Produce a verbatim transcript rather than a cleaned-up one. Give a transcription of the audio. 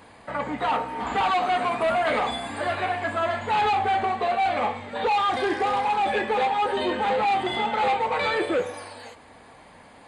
Capital, ¿qué es lo que es Tontonega? Ella tiene que saber qué es lo que es Tontonega. Todo así, con la mano así, con la mano así, con la mano así, con la mano así,